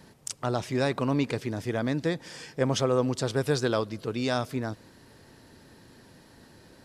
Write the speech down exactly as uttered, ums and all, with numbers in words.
a la ciudad económica y financieramente. Hemos hablado muchas veces de la auditoría financiera.